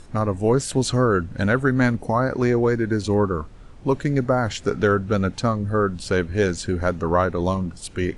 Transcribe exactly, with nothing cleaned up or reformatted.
Not a voice was heard, and every man quietly awaited his order, looking abashed that there had been a tongue heard save his who had the right alone to speak.